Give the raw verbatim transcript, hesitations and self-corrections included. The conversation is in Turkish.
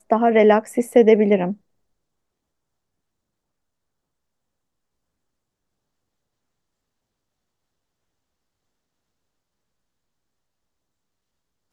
daha relax hissedebilirim.